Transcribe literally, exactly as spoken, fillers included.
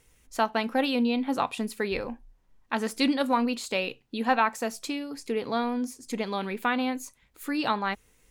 Southland Credit Union has options for you. As a student of Long Beach State, you have access to student loans, student loan refinance, free online